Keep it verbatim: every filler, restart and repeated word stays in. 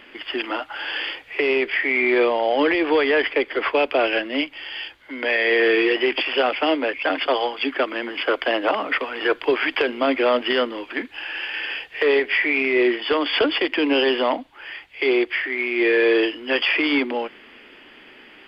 effectivement. Et puis, on les voyage quelques fois par année, mais il y a des petits-enfants maintenant qui sont rendus quand même un certain âge. On les a pas vus tellement grandir non plus. Et puis, disons, ça, c'est une raison. Et puis, euh, notre fille et mon